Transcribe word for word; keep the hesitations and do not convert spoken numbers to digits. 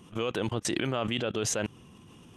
wird im Prinzip immer wieder durch seine